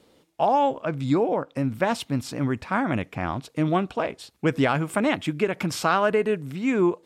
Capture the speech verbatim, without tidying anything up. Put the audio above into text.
all of your investments in retirement accounts in one place. With Yahoo Finance, you get a consolidated view